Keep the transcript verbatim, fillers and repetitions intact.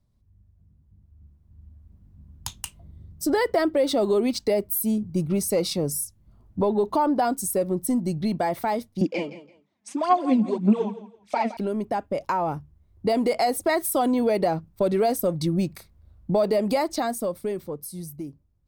Today temperature go reach thirty degrees Celsius but go come down to seventeen degrees by five p m Small wind go blow five kilometers per hour. Dem dey expect sunny weather for the rest of the week, but dem get chance of rain for Tuesday.